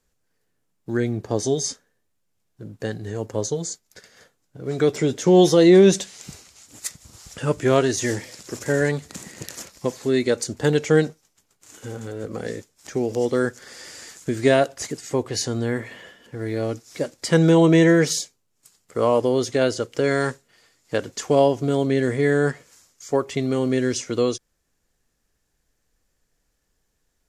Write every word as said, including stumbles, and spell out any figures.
ring puzzles, bent nail puzzles. We can go through the tools I used, help you out as you're preparing. Hopefully you got some penetrant, uh, my tool holder. We've got, let's get the focus on there. There we go. Got ten millimeters for all those guys up there. Got a twelve millimeter here, fourteen millimeters for those.